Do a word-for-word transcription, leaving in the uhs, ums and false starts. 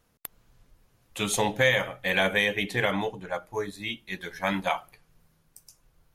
De son père, elle avait hérité l'amour de la poésie et de Jeanne d'Arc.